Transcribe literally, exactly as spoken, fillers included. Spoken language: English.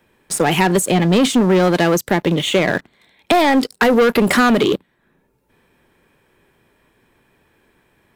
So I have this animation reel that I was prepping to share. And I work in comedy.